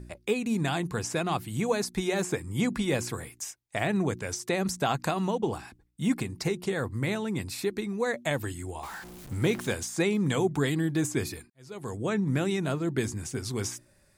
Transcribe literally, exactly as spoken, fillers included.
eighty-nine percent off U S P S and U P S rates. And with the Stamps dot com mobile app, you can take care of mailing and shipping wherever you are. Make the same no-brainer decision as over one million other businesses with